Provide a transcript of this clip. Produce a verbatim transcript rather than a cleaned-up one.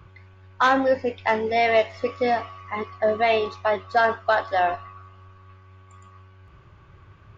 All music and lyrics written and arranged by John Butler.